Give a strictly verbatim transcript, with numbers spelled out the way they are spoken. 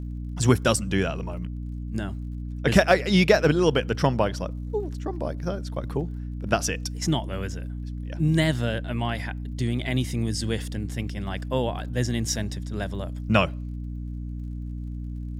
Zwift doesn't do that at the moment. No. Okay, I, you get a little bit, the Tron bike's like, oh, the Tron bike, that's quite cool. But that's it. It's not though, is it? Yeah. Never am I ha- doing anything with Zwift and thinking like, oh, there's an incentive to level up. No.